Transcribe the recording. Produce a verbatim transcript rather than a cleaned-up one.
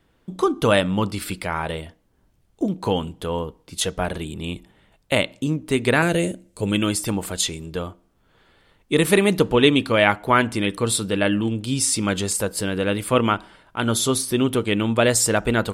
Un conto è modificare. Un conto, dice Parrini, è integrare come noi stiamo facendo. Il riferimento polemico è a quanti nel corso della lunghissima gestazione della riforma hanno sostenuto che non valesse la pena